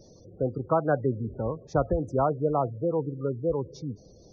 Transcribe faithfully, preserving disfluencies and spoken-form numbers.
Pentru carnea de vită, și atenție, azi e la zero virgulă zero cinci